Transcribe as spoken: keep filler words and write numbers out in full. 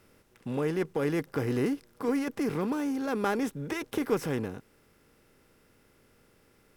मैले पहिले कहिल्यै कोही यति रमाइला मानिस देखेको छैन।